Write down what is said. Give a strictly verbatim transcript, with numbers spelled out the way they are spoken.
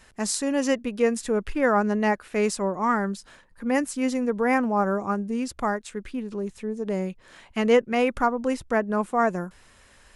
As soon as it begins to appear on the neck, face, or arms, commence using the bran water on these parts repeatedly through the day, and it may probably spread no farther.